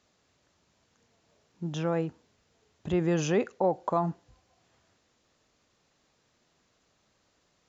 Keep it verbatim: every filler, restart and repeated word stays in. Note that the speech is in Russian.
джой привяжи okko